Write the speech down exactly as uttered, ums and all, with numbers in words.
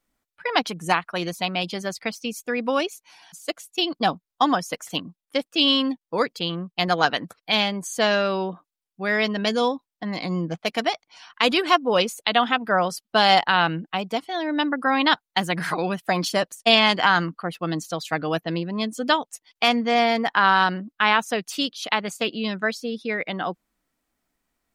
pretty much exactly the same ages as Christy's three boys. sixteen, no, almost sixteen, fifteen, fourteen, and eleven. And so we're in the middle and in, in the thick of it. I do have boys. I don't have girls, but um, I definitely remember growing up as a girl with friendships. And um, of course, women still struggle with them even as adults. And then um, I also teach at a state university here in Oklahoma.